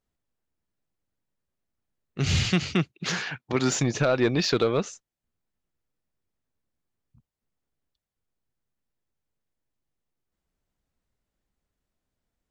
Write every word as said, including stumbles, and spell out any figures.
Wurde es in Italien nicht, oder was?